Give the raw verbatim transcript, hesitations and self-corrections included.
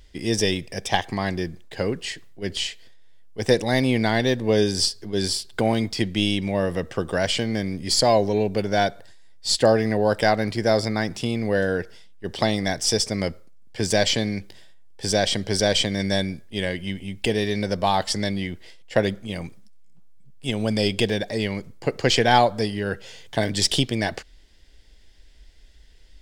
is a attack-minded coach, which with Atlanta United was was going to be more of a progression, and you saw a little bit of that starting to work out in two thousand nineteen, where you're playing that system of possession, possession, possession, and then you know you you get it into the box, and then you try to you know you know when they get it you know push it out, that you're kind of just keeping that.